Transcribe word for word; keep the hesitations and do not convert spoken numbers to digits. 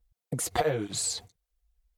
expose